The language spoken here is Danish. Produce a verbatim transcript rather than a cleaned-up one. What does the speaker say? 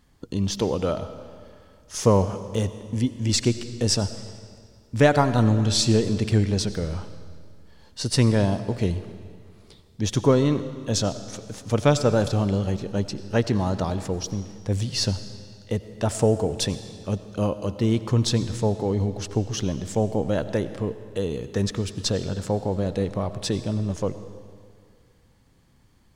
en stor dør, for at vi, vi skal ikke, altså, hver gang der er nogen, der siger, at det kan jo ikke lade sig gøre, så tænker jeg, okay, hvis du går ind, altså, for det første er der efterhånden lavet rigtig, rigtig, rigtig meget dejlig forskning, der viser, at der foregår ting, og, og, og det er ikke kun ting, der foregår i hokus pokus land, det foregår hver dag på øh, danske hospitaler, det foregår hver dag på apotekerne, når folk